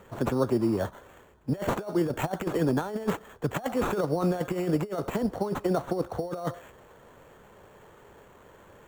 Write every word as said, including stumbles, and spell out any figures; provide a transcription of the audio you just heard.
Let's look at the uh, next up. We have the Packers and the Niners. The Packers should have won that game. They gave up ten points in the fourth quarter.